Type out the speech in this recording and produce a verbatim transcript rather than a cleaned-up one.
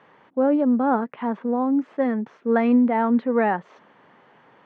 William Buck has long since lain down to rest.